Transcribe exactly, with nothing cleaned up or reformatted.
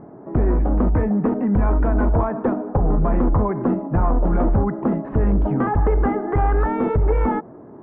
Pendi imyaka na kwata. Oh my God, na kula futi. Thank you.